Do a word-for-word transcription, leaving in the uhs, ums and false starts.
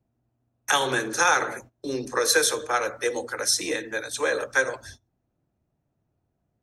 aumentar un proceso para democracia en Venezuela, pero